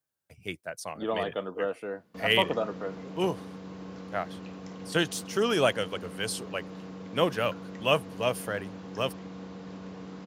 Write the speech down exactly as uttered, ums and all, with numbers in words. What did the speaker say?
I hate that song. You don't like Under Pressure? I fuck with Under Pressure. Ooh, gosh. So it's truly like a like a visceral, like no joke. Love love Freddie. Love